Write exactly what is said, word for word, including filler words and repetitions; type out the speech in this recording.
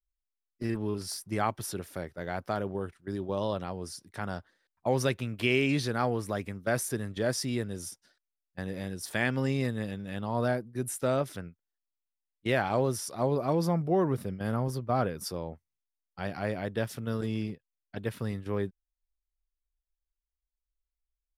it was the opposite effect. Like, I thought it worked really well, and I was kind of, I was like engaged, and I was like invested in Jesse and his and and his family and and and all that good stuff. And yeah, I was I was I was on board with it, man. I was about it. So I I, I definitely I definitely enjoyed